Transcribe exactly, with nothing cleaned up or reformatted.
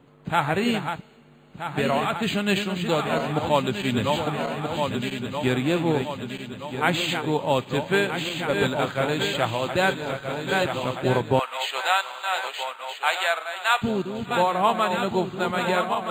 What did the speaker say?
تحریم براءتش نشون داد از مخالفینش، گریه و اشک و عاطفه و بالاخره شهادت و قربانی شدن. اگر نبود، بارها من اینو گفتم، اگر